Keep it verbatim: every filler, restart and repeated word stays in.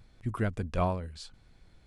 You grab the dollars.